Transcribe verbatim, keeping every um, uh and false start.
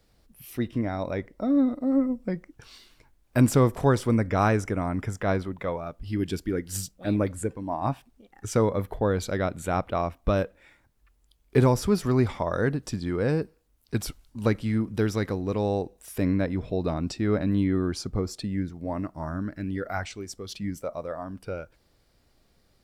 freaking out, like, oh, oh, like, and so of course when the guys get on, because guys would go up, he would just be like, zzz, and like zip them off. Yeah. So of course I got zapped off, but it also is really hard to do it. It's like you, there's like a little thing that you hold on to, and you're supposed to use one arm, and you're actually supposed to use the other arm to